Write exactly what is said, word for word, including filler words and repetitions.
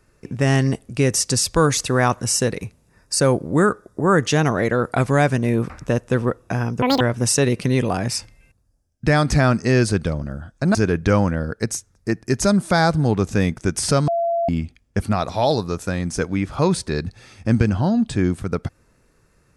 then gets dispersed throughout the city. So we're we're a generator of revenue that the um, the remainder of the city can utilize. Downtown is a donor, and not is it a donor? It's it, it's unfathomable to think that some, if not all of the things that we've hosted and been home to for the